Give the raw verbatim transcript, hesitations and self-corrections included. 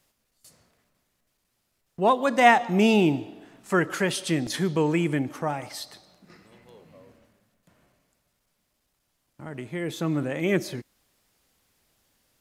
What would that mean for Christians who believe in Christ? I already hear some of the answers.